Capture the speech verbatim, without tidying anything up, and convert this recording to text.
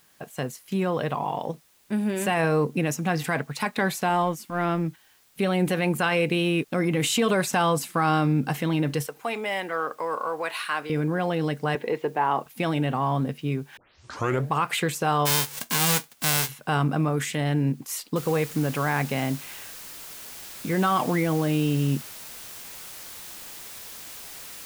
that says, feel it all. Mm-hmm. So, you know, sometimes we try to protect ourselves from feelings of anxiety or, you know, shield ourselves from a feeling of disappointment or, or, or what have you. And really, like, life is about feeling it all. And if you try to box yourself out of um, emotion, look away from the dragon, you're not really